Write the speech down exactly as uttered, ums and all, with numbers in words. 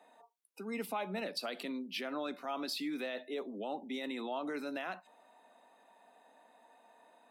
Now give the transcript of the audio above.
three to five minutes. I can generally promise you that it won't be any longer than that.